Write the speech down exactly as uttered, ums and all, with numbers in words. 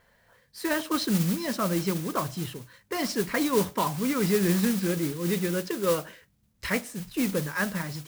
虽然说是明面上的一些舞蹈技术，但是他又仿佛又有一些人生哲理，我就觉得这个台词剧本的安排还是